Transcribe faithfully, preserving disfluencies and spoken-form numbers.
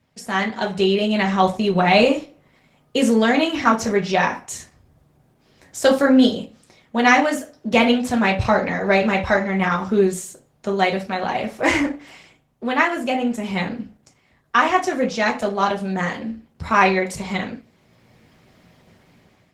percent of dating in a healthy way is learning how to reject. So for me, when I was getting to my partner, right, my partner now, who's the light of my life, when I was getting to him, I had to reject a lot of men prior to him.